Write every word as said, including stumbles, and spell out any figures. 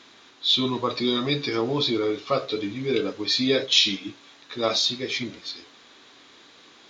Sono particolarmente famosi per aver fatto rivivere la poesia Qi classica cinese.